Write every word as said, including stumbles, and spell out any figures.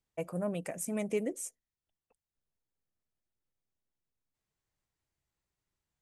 económica, ¿sí me entiendes?